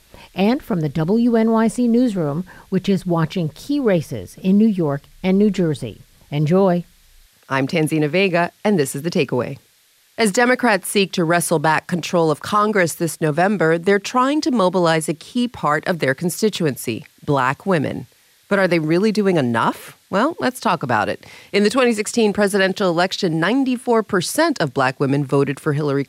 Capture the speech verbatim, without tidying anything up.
and from the W N Y C Newsroom, which is watching key races in New York and New Jersey. Enjoy. I'm Tanzina Vega, and this is The Takeaway. As Democrats seek to wrestle back control of Congress this November, they're trying to mobilize a key part of their constituency, Black women. But are they really doing enough? Well, let's talk about it. In the twenty sixteen presidential election, ninety-four percent of Black women voted for Hillary